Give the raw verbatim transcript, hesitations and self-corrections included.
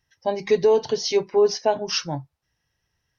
tandis que d'autres s'y opposent farouchement.